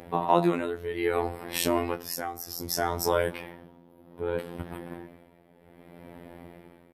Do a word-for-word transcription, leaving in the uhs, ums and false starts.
I'll do another video showing what the sound system sounds like, but